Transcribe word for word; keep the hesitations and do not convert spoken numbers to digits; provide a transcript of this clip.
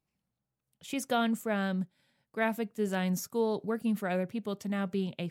She's gone from graphic design school, working for other people, to now being a